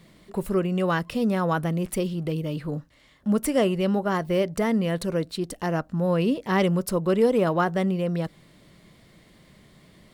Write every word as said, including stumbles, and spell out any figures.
Bũrũri-inĩ wa Kenya wathanĩte ihinda iraihu. Mũtigaire mũgathe Daniel Toroitich arap Moi arĩ mũtongoria ũrĩa wathanire mĩaka